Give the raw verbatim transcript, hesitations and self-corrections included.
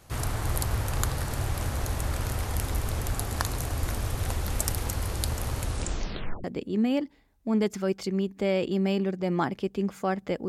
de e-mail, unde îți voi trimite e-mail-uri de marketing foarte